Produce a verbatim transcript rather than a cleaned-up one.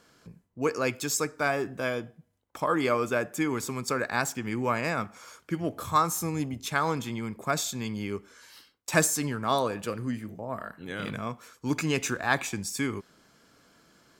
What, like, just like that that party I was at too, where someone started asking me who I am. People will constantly be challenging you and questioning you, testing your knowledge on who you are. Yeah. You know, looking at your actions too.